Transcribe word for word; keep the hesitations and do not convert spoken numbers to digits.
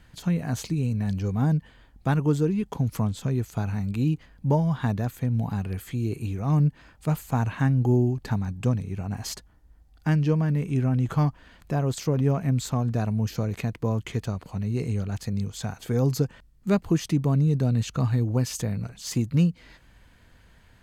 مقصدهای اصلی این انجمن برگزاری کنفرانس‌های فرهنگی با هدف معرفی ایران و فرهنگ و تمدن ایران است. انجمن ایرانیکا در استرالیا امسال در مشارکت با کتابخانه ایالت نیو ساوت ویلز و پشتیبانی دانشگاه وسترن سیدنی